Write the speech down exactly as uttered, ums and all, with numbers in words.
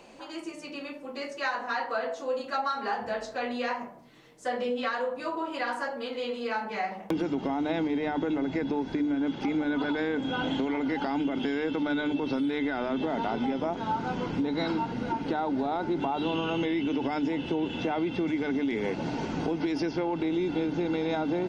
मिले CCTV footage के आधार पर चोरी का मामला दर्ज कर लिया है। संदेही आरोपियों को हिरासत में ले लिया गया है। दुकान है मेरे यहाँ पे, लड़के दो तीन महीने तीन महीने पहले दो लड़के काम करते थे, तो मैंने उनको संदेह के आधार पर हटा दिया था। लेकिन क्या हुआ कि बाद में उन्होंने मेरी दुकान से एक चाबी चोरी करके ले गए। उस बेसिस पे वो डेली से मेरे यहाँ से